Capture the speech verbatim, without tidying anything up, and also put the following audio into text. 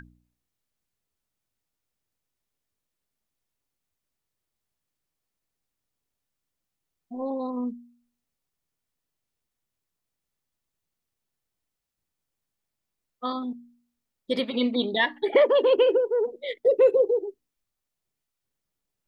Oh, oh, jadi pengen pindah.